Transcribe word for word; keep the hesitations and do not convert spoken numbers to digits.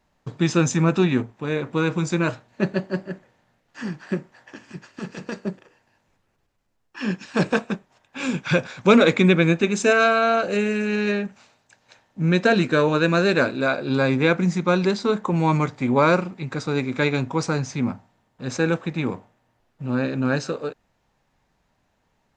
Los pisos encima tuyo. Puede, puede funcionar. Bueno, es que independiente que sea eh, metálica o de madera, la, la idea principal de eso es como amortiguar en caso de que caigan cosas encima. Ese es el objetivo. No es, no es eso.